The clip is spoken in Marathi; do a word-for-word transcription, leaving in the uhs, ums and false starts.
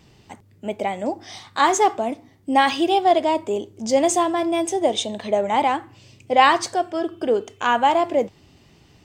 मित्रांनो, आज आपण नाही रे वर्गातील जनसामान्यांचं दर्शन घडवणारा राज कपूर कृत आवारा प्रदीप